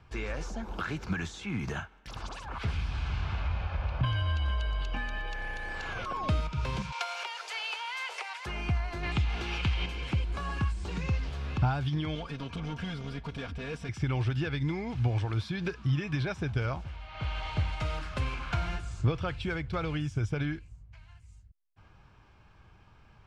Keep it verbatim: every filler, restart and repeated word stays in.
T S, rythme le sud. À Avignon et dans tout le Vaucluse, vous écoutez R T S, excellent jeudi avec nous. Bonjour le sud, il est déjà sept heures. Votre actu avec toi Loris, salut.